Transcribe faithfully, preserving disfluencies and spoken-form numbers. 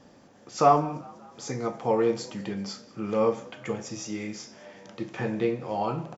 some Singaporean students love to join C C As depending on